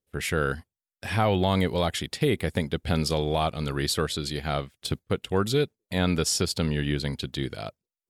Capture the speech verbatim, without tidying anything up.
for sure. How long it will actually take, I think, depends a lot on the resources you have to put towards it and the system you're using to do that.